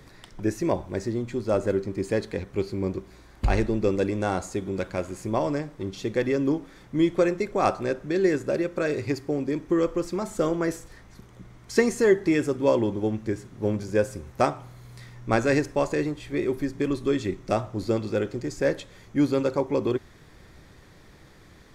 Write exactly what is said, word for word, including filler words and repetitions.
decimal. Mas se a gente usar zero vírgula oitenta e sete, que é aproximando, arredondando ali na segunda casa decimal, né? A gente chegaria no mil e quarenta e quatro, né? Beleza, daria para responder por aproximação, mas sem certeza do aluno, vamos, ter, vamos dizer assim, tá? Mas a resposta a gente eu fiz pelos dois jeitos, tá? Usando o zero vírgula oitenta e sete e usando a calculadora.